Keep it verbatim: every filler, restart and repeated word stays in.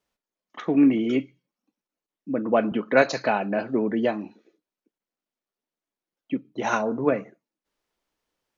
พรุ่งนี้เหมือนวันหยุดราชการนะรู้หรือยังหยุดยาวด้วย